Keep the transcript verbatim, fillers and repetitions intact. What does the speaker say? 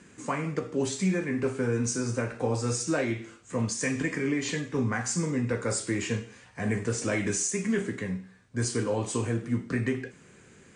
Find the posterior interferences that cause a slide from centric relation to maximum intercuspation, and if the slide is significant, this will also help you predict